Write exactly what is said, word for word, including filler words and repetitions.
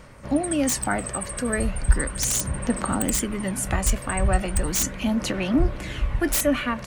only as part of tour groups. The policy didn't specify whether those entering would still have